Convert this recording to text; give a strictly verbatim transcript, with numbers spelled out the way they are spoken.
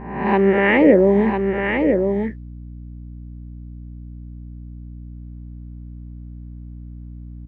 Âm ái rồi luôn á, âm ái rồi luôn á.